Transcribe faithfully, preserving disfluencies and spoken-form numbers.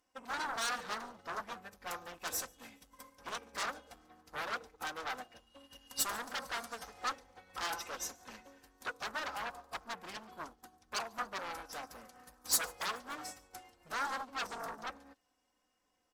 तुम्हारा हाल हम दो ही दिन काम नहीं कर सकते हैं, एक कल और एक आने वाला कल। सो हम कब काम कर सकते हैं? आज कर सकते हैं। तो अगर आप अपने ब्रेन को पावरफुल बनाना चाहते हैं, सो ऑलवेज